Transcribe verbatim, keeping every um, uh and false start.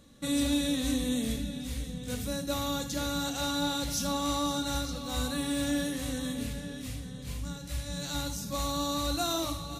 به فداکت جانم غریب اومده از بالا